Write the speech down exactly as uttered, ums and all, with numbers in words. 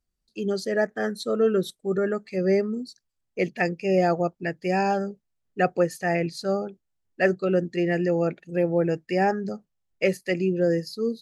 Y no será tan solo lo oscuro lo que vemos, el tanque de agua plateado, la puesta del sol, las golondrinas revoloteando, este libro desuso,